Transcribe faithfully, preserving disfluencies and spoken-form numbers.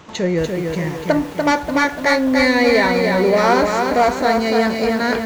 Coyotika. Tempat makannya yang luas, rasanya yang enak,